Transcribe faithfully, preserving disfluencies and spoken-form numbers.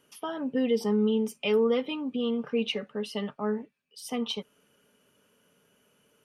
Atma in Buddhism means a living being, creature, person, or sentient.